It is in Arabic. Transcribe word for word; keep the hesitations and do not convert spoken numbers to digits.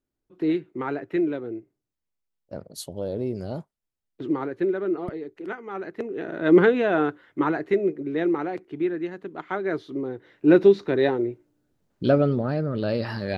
ايه معلقتين لبن يعني صغيرين ها؟ معلقتين لبن اه إيه، لا معلقتين آه، ما هي معلقتين اللي هي المعلقه الكبيره دي هتبقى حاجه اسم- لا تذكر يعني. لبن معين ولا اي حاجة